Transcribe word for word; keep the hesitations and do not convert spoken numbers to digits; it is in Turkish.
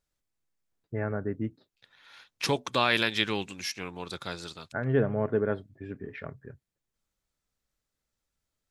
Yana dedik. Çok daha eğlenceli olduğunu düşünüyorum Mordekaiser'dan. Bence de Morde biraz düz bir şampiyon.